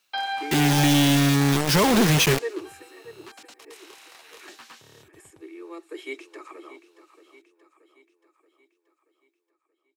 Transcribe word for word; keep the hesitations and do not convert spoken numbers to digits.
Ele joga um D vinte aí.